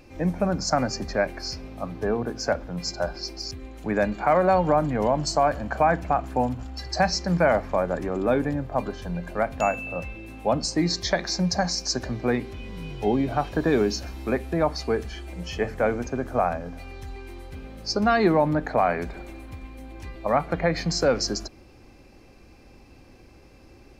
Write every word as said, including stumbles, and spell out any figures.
Implement sanity checks and build acceptance tests. We then parallel run your on-site and cloud platform to test and verify that you're loading and publishing the correct output. Once these checks and tests are complete, all you have to do is flick the off switch and shift over to the cloud. So now you're on the cloud. Our application services